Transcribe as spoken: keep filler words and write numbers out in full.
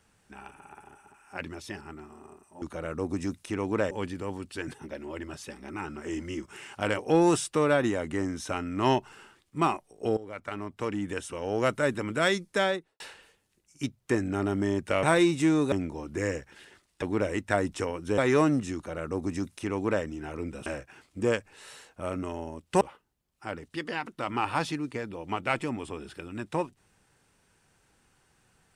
ありません。あのそれからろくじゅっキロぐらい王子動物園なんかにおりますやんかな、あのエミュー。あれオーストラリア原産のまあ大型の鳥ですわ。大型いてもだいたい いってんななメーター、体重前後でぐらい、体長でよんじゅうからろくじゅっキロぐらいになるんだね。であのとあれピュピュッとまあ走るけど、まあダチョウもそうですけどね、と